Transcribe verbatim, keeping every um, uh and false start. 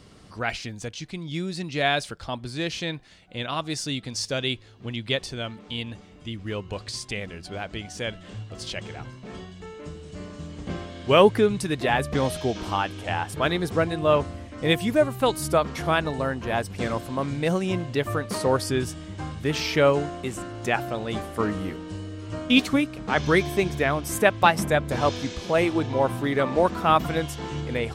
progressions that you can use in jazz for composition, and obviously you can study when you get to them in the real book standards. With that being said, let's check it out. Welcome to the Jazz Piano School podcast. My name is Brendan Lowe, and if you've ever felt stuck trying to learn jazz piano from a million different sources, this show is definitely for you. Each week, I break things down step by step to help you play with more freedom, more confidence, in a